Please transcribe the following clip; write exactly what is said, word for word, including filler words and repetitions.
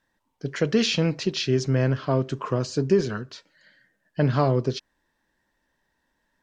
The tradition teaches men how to cross the desert and how the